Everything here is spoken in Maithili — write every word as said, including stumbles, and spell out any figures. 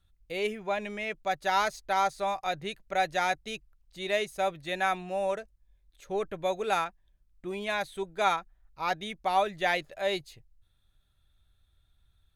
एहि वनमे पचासटा सँ अधिक प्रजातिक चिड़ैसभ जेना मोर, छोट बगुला, टुइयाँ सुग्गा आदि पाओल जाइत अछि।